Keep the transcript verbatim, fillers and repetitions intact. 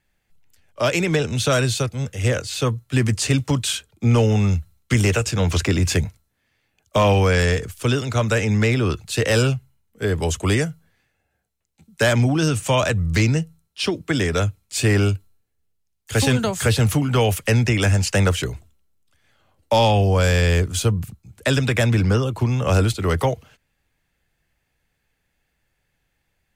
Og indimellem så er det sådan her, så bliver vi tilbudt nogle billetter til nogle forskellige ting. Og øh, forleden kom der en mail ud til alle øh, vores kolleger. Der er mulighed for at vinde to billetter til Christian Fuglendorf, Christian Fuglendorf anden del af hans stand-up show. Og øh, så alle dem, der gerne ville med og kunne, og havde lyst til det, var i går.